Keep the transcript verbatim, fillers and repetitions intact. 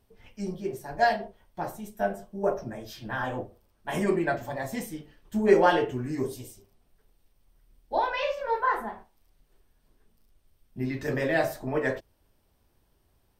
Ingie ni saa gani? Persistence huwa tunaishi nayo. Na hiyo ndio inatufanya sisi tuwe wale tulio sisi. Wewe umeishi Mombasa? Nilitembelea siku moja